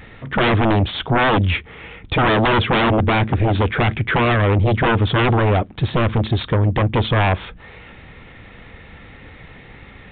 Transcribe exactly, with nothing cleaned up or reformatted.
driver named Squidge to uh, let us ride in the back of his uh, tractor trailer, and he drove us all the way up to San Francisco and dumped us off